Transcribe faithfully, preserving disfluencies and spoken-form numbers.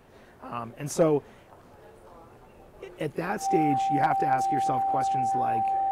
Um, and so at that stage, you have to ask yourself questions like,